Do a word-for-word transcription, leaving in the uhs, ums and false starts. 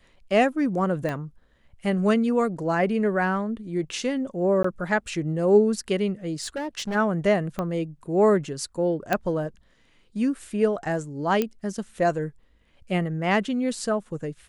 every one of them. And when you are gliding around, your chin or perhaps your nose getting a scratch now and then from a gorgeous gold epaulet, you feel as light as a feather, and imagine yourself with a